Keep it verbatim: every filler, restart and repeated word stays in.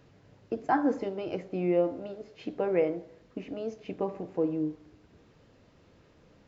its unassuming exterior means cheaper rent which means cheaper food for you